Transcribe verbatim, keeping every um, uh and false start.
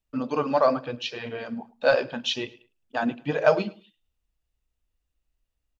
ان دور المراه ما كانش مهت- كانش يعني كبير قوي.